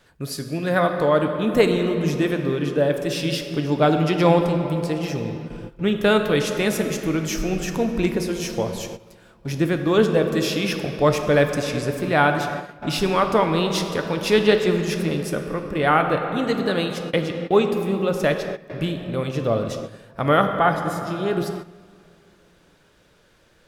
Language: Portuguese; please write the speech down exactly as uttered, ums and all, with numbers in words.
no segundo relatório interino dos devedores da F T X, que foi divulgado no dia de ontem, vinte e seis de junho. No entanto, a extensa mistura dos fundos complica seus esforços. Os devedores da F T X, compostos pela F T X afiliadas, estimam atualmente que a quantia de ativos dos clientes apropriada indevidamente é de oito vírgula sete bilhões de dólares. A maior parte desse dinheiro